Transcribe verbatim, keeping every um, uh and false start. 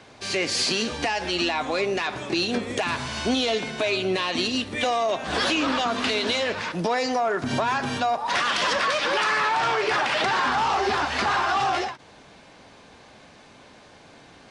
Necesita ni la buena pinta, ni el peinadito, sino tener buen olfato. ¡La olla! ¡La olla! ¡La olla!